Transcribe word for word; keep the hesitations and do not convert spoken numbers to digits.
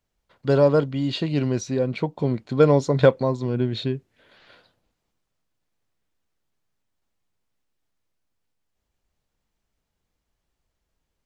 Beraber bir işe girmesi yani çok komikti. Ben olsam yapmazdım öyle bir şey.